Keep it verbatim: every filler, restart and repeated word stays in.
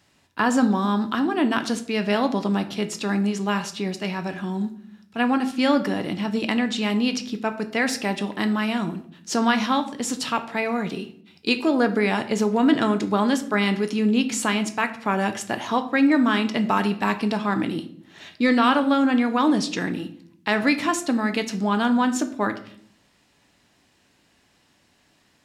As a mom, I want to not just be available to my kids during these last years they have at home, but I want to feel good and have the energy I need to keep up with their schedule and my own. So my health is a top priority. Equilibria is a woman-owned wellness brand with unique science-backed products that help bring your mind and body back into harmony. You're not alone on your wellness journey. Every customer gets one-on-one support